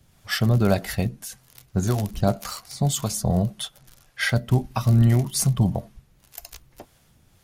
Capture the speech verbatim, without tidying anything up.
Chemin de la Crête, zéro quatre, cent soixante Château-Arnoux-Saint-Auban